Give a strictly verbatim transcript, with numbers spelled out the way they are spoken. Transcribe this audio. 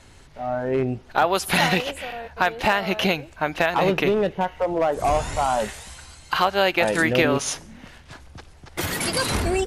Sorry. I was panicking. Sorry, sorry, I'm panicking. Sorry. I'm panicking. I was being attacked from like all sides. How did I get right, three no kills? You got three